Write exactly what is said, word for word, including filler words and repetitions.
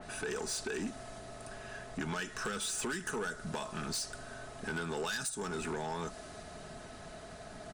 fail state. You might press three correct buttons, and then the last one is wrong.